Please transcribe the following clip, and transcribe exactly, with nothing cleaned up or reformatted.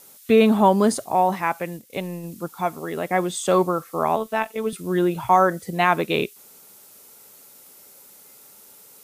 being homeless all happened in recovery. Like, I was sober for all of that. It was really hard to navigate.